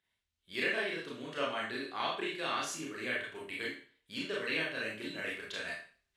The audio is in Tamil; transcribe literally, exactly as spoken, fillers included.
இரண்டாயிரத்து மூன்றாம் ஆண்டு ஆப்பிரிக்க ஆசிய விளையாட்டுப் போட்டிகள் இந்த விளையாட்டரங்கில் நடைபெற்றன.